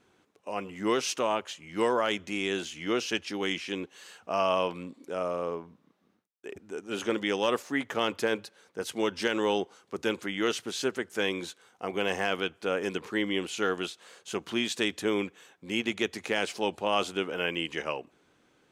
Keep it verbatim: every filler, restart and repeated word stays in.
on your stocks, your ideas, your situation. Um, uh, there's going to be a lot of free content that's more general, but then for your specific things, I'm going to have it uh, in the premium service. So please stay tuned. Need to get to cash flow positive, and I need your help.